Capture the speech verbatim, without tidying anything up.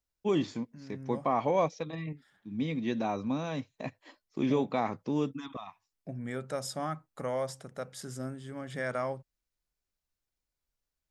Pois, você foi Nó. pra roça, né? Domingo, dia das mães, sujou o O, carro todo, né, Márcio? o meu tá só uma crosta, tá precisando de uma geral